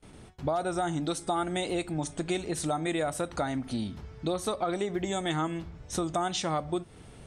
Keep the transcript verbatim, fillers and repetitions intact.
बाद अज़ां हिंदुस्तान में एक मुस्तकिल इस्लामी रियासत कायम की। दोस्तों अगली वीडियो में हम सुल्तान शहाबुद्दीन